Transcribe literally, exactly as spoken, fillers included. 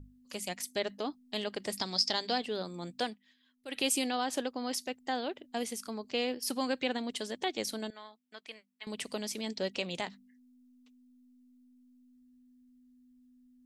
que sea experto en lo que te está mostrando ayuda un montón. Porque si uno va solo como espectador, a veces como que supongo que pierde muchos detalles, uno no, no tiene mucho conocimiento de qué mirar.